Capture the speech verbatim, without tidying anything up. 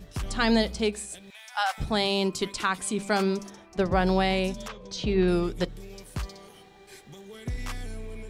time that it takes a plane to taxi from the runway to the